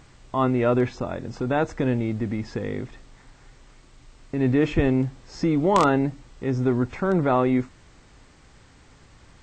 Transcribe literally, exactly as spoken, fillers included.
on the other side, and so that's going to need to be saved. In addition, C one is the return value